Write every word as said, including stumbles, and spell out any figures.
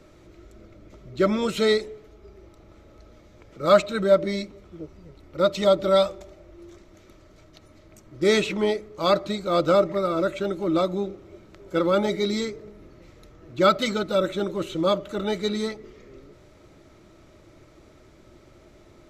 जम्मू से राष्ट्रव्यापी रथ यात्रा देश में आर्थिक आधार पर आरक्षण को लागू करवाने के लिए, जातिगत आरक्षण को समाप्त करने के लिए